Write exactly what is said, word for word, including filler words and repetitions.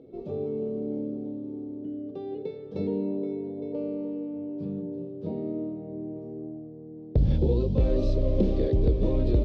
Улыбайся, как ты будет